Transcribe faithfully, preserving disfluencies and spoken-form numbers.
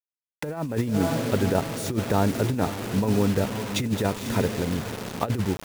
ꯇꯔꯥꯃꯔꯤꯅꯤ ꯑꯗꯨꯗ ꯁꯨꯜꯇꯥꯟ ꯑꯗꯨꯅ ꯃꯉꯣꯟꯗ ꯆꯤꯟꯖꯥꯛ ꯊꯥꯔꯛꯂꯝꯃꯤ꯫ ꯑꯗꯨꯕꯨ